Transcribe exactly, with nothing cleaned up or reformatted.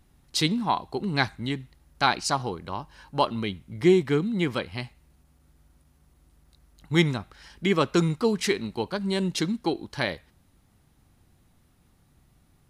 Chính họ cũng ngạc nhiên tại sao hồi đó bọn mình ghê gớm như vậy he. Nguyên Ngọc đi vào từng câu chuyện của các nhân chứng cụ thể.